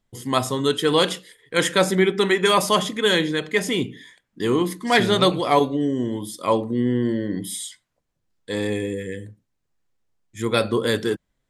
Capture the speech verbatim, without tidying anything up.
Confirmação do Ancelotti. Eu acho que o Casemiro também deu uma sorte grande, né? Porque assim, eu fico imaginando Sim, algu- alguns, alguns é, jogadores.